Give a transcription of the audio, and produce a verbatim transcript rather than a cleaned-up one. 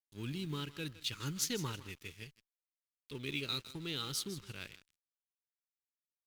गोली मारकर जान से मार देते हैं तो मेरी आंखों में आंसू भर आए।